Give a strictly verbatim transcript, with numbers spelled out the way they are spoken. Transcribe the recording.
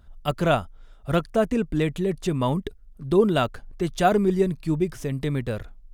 अकरा रक्तातील प्लेटलेटचे माउंट दोन लाख ते चार मिलियन क्यूबिक सेंटीमीटर.